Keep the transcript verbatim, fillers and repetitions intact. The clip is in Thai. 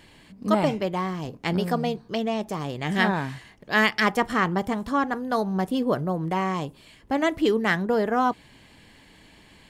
ก็เป็นไปได้อันนี้ก็ไม่ไม่แน่ใจนะคะอาจจะผ่านมาทางท่อน้ำนมมาที่หัวนมได้เพราะนั้นผิวหนังโดยรอบ